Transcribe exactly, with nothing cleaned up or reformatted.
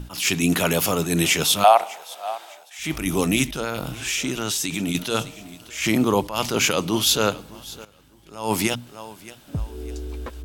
ședin calea fără de necesar, și prigonită, și răstignită, și îngropată și adusă la o viață.